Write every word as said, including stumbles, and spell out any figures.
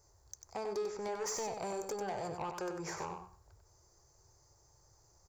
And they've never seen anything like an otter before.